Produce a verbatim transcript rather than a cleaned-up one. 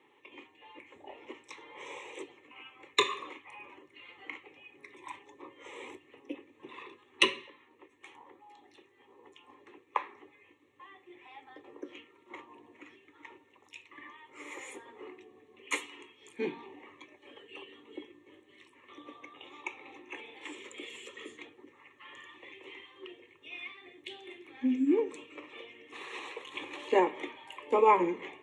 Hmm. Mm-hmm. จ้ะระวัง